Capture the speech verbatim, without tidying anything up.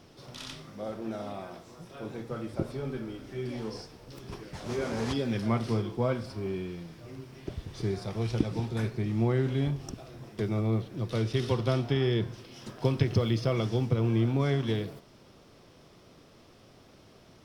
Va a haber una contextualización del Ministerio de Ganadería en el marco del cual se, se desarrolla la compra de este inmueble. Pero nos, nos parecía importante contextualizar la compra de un inmueble